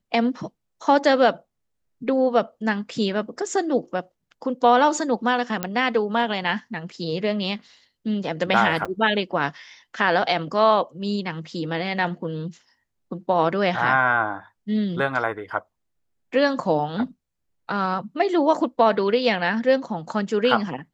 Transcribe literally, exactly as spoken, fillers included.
แอมพอพอจะแบบดูแบบหนังผีแบบก็สนุกแบบคุณปอเล่าสนุกมากเลยค่ะมันน่าดูมากเลยนะหนังผีเรื่องนี้อืมแอมจะไปหาดูได้ครับบ้างดีกว่าค่ะแล้วแอมก็มีหนังผีมาแนะนำคุณคุณปอด้วยอ่ค่ะาอืมเรื่องอะไรดีครับเรื่องของครับเอ่อไม่รู้ว่าคุณปอดูได้ยังนะเรื่องของ คอนจูริง ครับค่ะ